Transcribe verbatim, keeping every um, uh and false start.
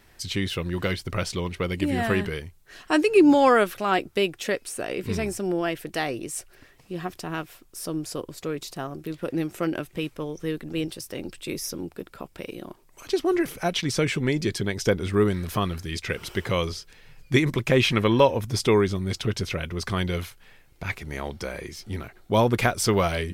to choose from, you'll go to the press launch where they give yeah. you a freebie. I'm thinking more of like big trips though. If you're mm. taking someone away for days, you have to have some sort of story to tell and be putting in front of people who are going to be interesting, produce some good copy. Or I just wonder if actually social media to an extent has ruined the fun of these trips, because the implication of a lot of the stories on this Twitter thread was kind of, back in the old days, you know, while the cat's away,